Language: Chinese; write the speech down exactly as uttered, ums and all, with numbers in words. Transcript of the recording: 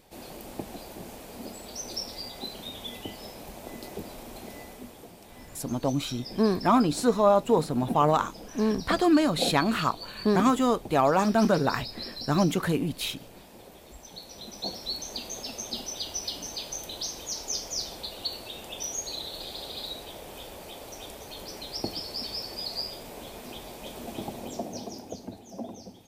什么东西，嗯，然后你事后要做什么 follow up， 嗯，他都没有想好，嗯、然后就吊儿郎当的来，然后你就可以预期。